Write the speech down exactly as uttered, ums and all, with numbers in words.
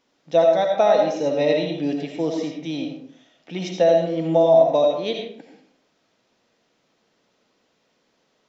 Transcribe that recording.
Jakarta is a very beautiful city. Please tell me more about it.